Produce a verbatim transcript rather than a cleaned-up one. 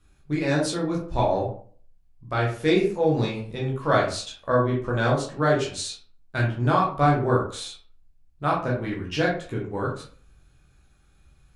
We answer with Paul, "By faith only in Christ are we pronounced righteous, and not by works, not that we reject good works."